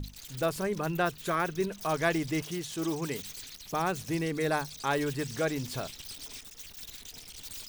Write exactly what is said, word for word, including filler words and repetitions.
दसैँभन्दा चार दिन अगाडिदेखि सुरु हुने पाँच दिने मेला आयोजित गरिन्छ।